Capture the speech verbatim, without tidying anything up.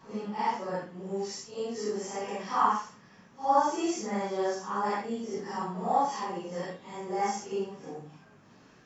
in effort moves into the second half, policy measures are likely to become more targeted and less painful.